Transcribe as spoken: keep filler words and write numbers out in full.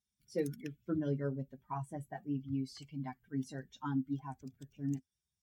So you're familiar with the process that we've used to conduct research on behalf of procurement.